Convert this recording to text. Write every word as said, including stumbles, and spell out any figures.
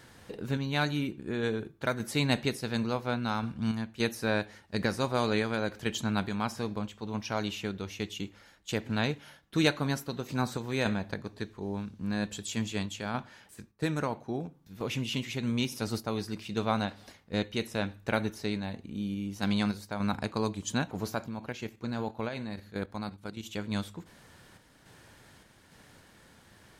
Wymieniali tradycyjne piece węglowe na piece gazowe, olejowe, elektryczne, na biomasę, bądź podłączali się do sieci cieplnej. Tu jako miasto dofinansowujemy tego typu przedsięwzięcia. W tym roku w osiemdziesięciu siedmiu miejscach zostały zlikwidowane piece tradycyjne i zamienione zostały na ekologiczne. W ostatnim okresie wpłynęło kolejnych ponad dwadzieścia wniosków.